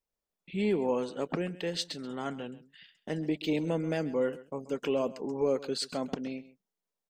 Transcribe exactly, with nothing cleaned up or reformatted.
He was apprenticed in London and became a member of the Cloth Workers' Company.